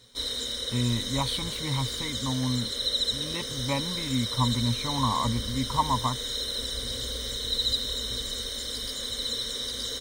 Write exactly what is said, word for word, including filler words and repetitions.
Øh, jeg synes, vi har set nogle lidt vanvittige kombinationer, og det, vi kommer faktisk